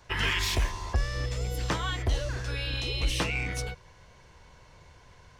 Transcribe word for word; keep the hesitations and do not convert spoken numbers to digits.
It's hard to breathe. Machines.